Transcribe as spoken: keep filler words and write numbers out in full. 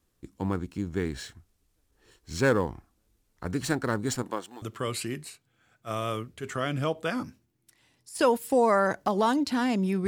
ομαδική βέηση. Ζέρο, αντίκησαν κραυγές θαυμασμού. The proceeds uh, to try and help them. So for a long time you